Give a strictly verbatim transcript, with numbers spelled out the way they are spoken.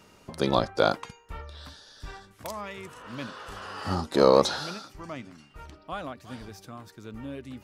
Something like that. Five minutes. Oh god. Minutes remaining. I like to think of this task as a nerdy